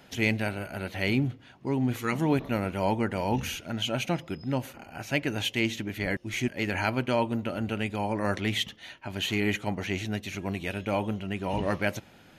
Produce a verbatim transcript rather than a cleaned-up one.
trained at a, at a time. We're going to be forever waiting on a dog or dogs, and it's, it's not good enough. I think at this stage, to be fair, we should either have a dog in, in Donegal, or at least have a serious conversation that you're going to get a dog in Donegal, or better.